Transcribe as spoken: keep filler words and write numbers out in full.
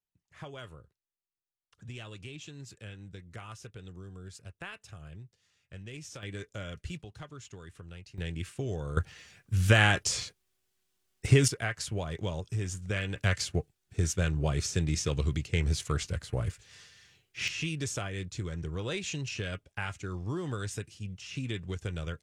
However, the allegations and the gossip and the rumors at that time, and they cite a, a People cover story from nineteen ninety-four that his ex-wife, well, his then ex, his then wife, Cindy Silva, who became his first ex-wife, she decided to end the relationship after rumors that he cheated with another